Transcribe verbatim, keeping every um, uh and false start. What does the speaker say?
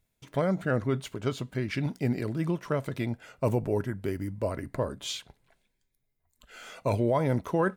Planned Parenthood's participation in illegal trafficking of aborted baby body parts. A Hawaiian court